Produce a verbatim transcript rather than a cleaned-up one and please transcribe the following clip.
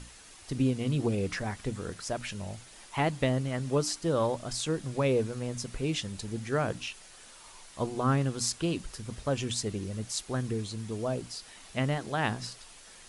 To be in any way attractive or exceptional had been and was still a certain way of emancipation to the drudge, a line of escape to the pleasure city and its splendors and delights, and at last,